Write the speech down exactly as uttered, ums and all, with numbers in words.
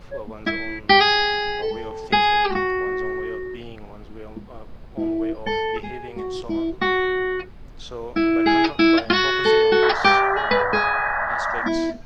uh, one's own uh, way of thinking, one's own way of being, one's way of, uh, own way of behaving, and so on. So by, by focusing on those aspects,